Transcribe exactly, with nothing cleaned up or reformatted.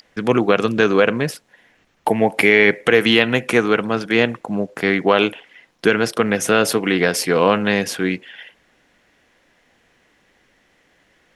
mismo lugar donde duermes, como que previene que duermas bien, como que igual duermes con esas obligaciones y